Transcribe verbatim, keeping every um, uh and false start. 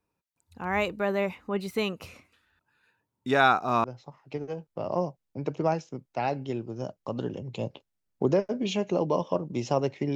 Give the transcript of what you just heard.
All right, brother. What'd you think? Yeah, uh, ده صح كده فاه انت بتبقى عايز تعجل بده قدر الامكان، وده بشكل او باخر بيساعدك في